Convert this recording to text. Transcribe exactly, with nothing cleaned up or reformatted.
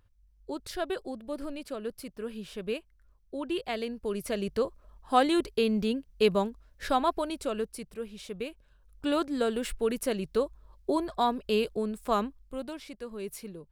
উৎসবে উদ্বোধনী চলচ্চিত্র হিসেবে উডি অ্যালেন পরিচালিত হলিউড এন্ডিং এবং সমাপনী চলচ্চিত্র হিসেবে ক্লোদ ল্যালুশ পরিচালিত উন অম এ উন ফেম প্রদর্শিত হয়েছিল।